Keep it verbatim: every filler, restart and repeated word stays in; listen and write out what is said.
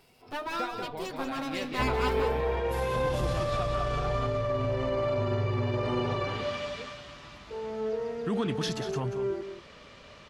तमाम किथे घुमण वेंदा आहियो।如果你不是假装，